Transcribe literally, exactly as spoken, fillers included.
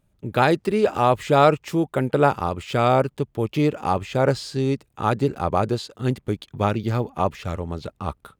گایتری آبشار چھُ کنٹلا آبشار تہٕ پوچیرا آبشارَس سۭتۍ عادل آبادَس أنٛدۍ پٔکھۍ واریٛاہَو آبشارو منٛزٕ اکھ۔